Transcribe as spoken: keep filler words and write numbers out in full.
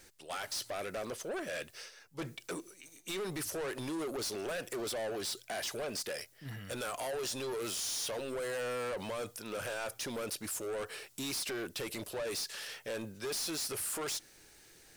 black spotted on the forehead. But even before it knew it was Lent, it was always Ash Wednesday. Mm-hmm. And I always knew it was somewhere a month and a half, two months before Easter taking place. And this is the first